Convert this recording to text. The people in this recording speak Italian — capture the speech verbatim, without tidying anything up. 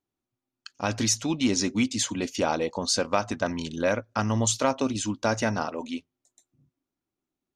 Altri studi eseguiti sulle fiale conservate da Miller hanno mostrato risultati analoghi.